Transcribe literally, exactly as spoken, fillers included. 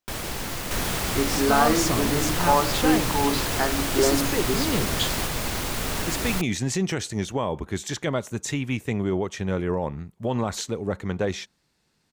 It's live within Causeway Coast and This is big news. It's big news, and it's interesting as well, because just going back to the T V thing we were watching earlier on, one last little recommendation.